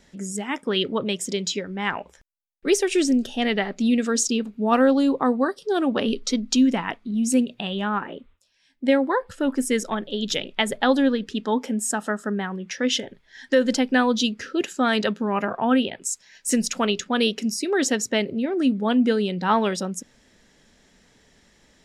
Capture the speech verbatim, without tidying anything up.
exactly what makes it into your mouth. Researchers in Canada at the University of Waterloo are working on a way to do that using A I. Their work focuses on aging, as elderly people can suffer from malnutrition, though the technology could find a broader audience. Since twenty twenty, consumers have spent nearly one billion dollars on